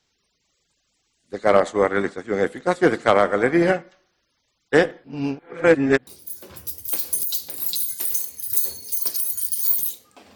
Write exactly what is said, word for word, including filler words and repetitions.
de cara á súa realización e eficacia, de cara á galería, e rende